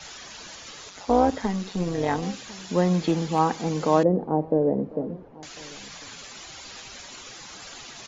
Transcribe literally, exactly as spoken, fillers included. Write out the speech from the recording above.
Paul Tan Kim Liang, Wen Jinhua and Gordon Arthur Ransome.